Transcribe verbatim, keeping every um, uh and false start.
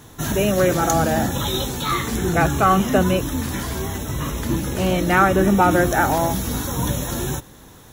They ain't worried about all that. Got strong stomach. And now it doesn't bother us at all.